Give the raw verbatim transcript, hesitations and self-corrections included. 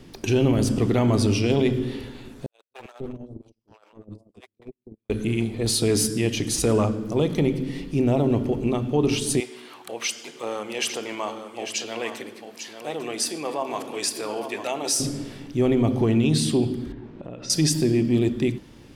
ženama iz programa Zaželi i S O S dječjeg sela Lekenik i naravno na podršci opšt, mještanima općine Lekenik. Naravno i svima vama koji ste ovdje danas i onima koji nisu, svi ste vi bili ti